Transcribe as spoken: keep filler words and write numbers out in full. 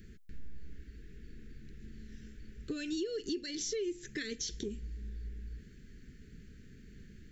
Конью и большие скачки.